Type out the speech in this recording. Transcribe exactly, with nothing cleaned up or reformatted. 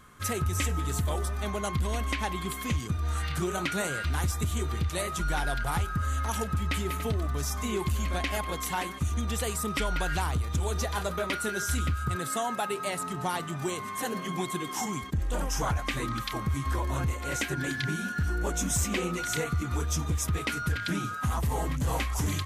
Take it serious, folks, and when I'm done, how do you feel? Good, I'm glad, nice to hear it, glad you got a bite. I hope you get full, but still keep an appetite. You just ate some jambalaya, Georgia, Alabama, Tennessee. And if somebody asks you why you went, tell them you went to the creek. Don't try to play me for weak or underestimate me. What you see ain't exactly what you expect it to be. I'm from North Creek.